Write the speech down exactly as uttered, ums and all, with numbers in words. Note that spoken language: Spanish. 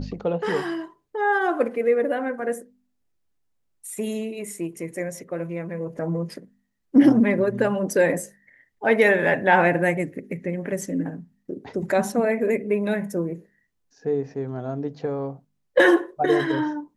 psicología. Ah, porque de verdad me parece. Sí, sí, sí, estoy en psicología, me gusta mucho. Ah, Me qué gusta bien. mucho eso. Oye, la, la verdad que te- estoy impresionada. Tu, tu caso es de- digno de estudio. Sí, sí, me lo han dicho varias veces.